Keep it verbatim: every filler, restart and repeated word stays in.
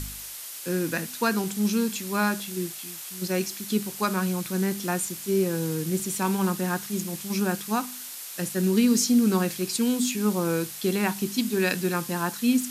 Heu, bah, toi, dans ton jeu, tu vois, tu tu tu nous as expliqué pourquoi Marie-Antoinette, là, c'était, heu, nécessairement l'impératrice dans ton jeu à toi. Bah, ça nourrit aussi, nous, nos réflexions sur, heu, quel est l'archétype de la de l'impératrice,